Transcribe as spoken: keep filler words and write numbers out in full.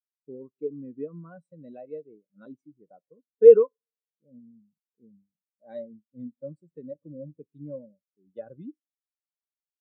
porque me veo más en el área de análisis de datos, pero en, en, en, entonces tener como un pequeño Jarvis